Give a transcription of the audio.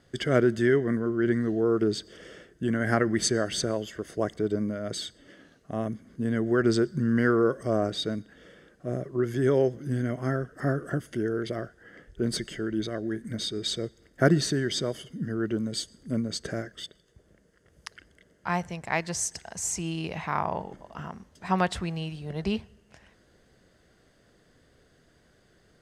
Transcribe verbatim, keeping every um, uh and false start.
we try to do when we're reading the Word is, you know, how do we see ourselves reflected in this? Um, you know, where does it mirror us and uh, reveal, you know, our, our, our fears, our insecurities, our weaknesses? So how do you see yourself mirrored in this in this text? I think I just see how um, how much we need unity.